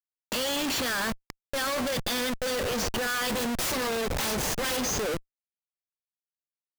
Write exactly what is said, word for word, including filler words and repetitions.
Asia, velvet antler is dried and sold as slices.